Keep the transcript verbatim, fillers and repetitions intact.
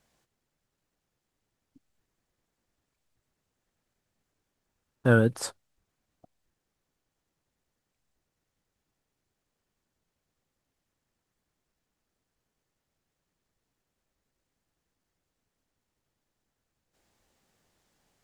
Evet.